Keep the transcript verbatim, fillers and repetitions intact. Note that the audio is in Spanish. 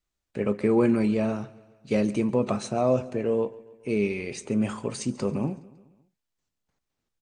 Pero qué bueno, ya, ya el tiempo ha pasado, espero eh, esté mejorcito, ¿no?